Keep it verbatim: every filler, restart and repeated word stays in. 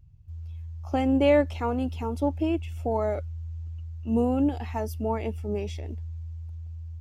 Kildare County Council page for Moone has more information.